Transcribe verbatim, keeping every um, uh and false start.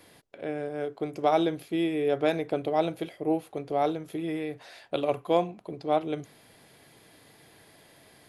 آه، كنت بعلم فيه ياباني، كنت بعلم فيه الحروف، كنت بعلم فيه الأرقام، كنت بعلم